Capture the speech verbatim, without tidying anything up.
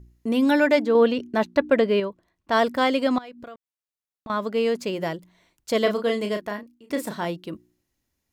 നിങ്ങളുടെ ജോലി നഷ്ടപ്പെടുകയോ താൽക്കാലികമായി പ്രവർത്തനരഹിതമാവുകയോ ചെയ്താൽ ചെലവുകൾ നികത്താൻ ഇത് സഹായിക്കും.